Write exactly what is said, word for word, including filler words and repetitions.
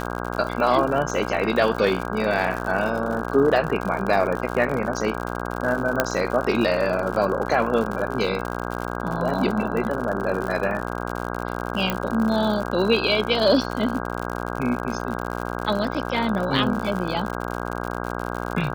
nó nó sẽ chạy đi đâu tùy, nhưng mà uh, cứ đánh thiệt mạnh vào là chắc chắn thì nó sẽ nó, nó, nó sẽ có tỷ lệ vào lỗ cao hơn là đánh nhẹ. Ồ. Áp dụng lý đó mình là, là ra. Nghe cũng uh, thú vị ấy chứ. Ông có thích uh, nấu ăn hay gì không?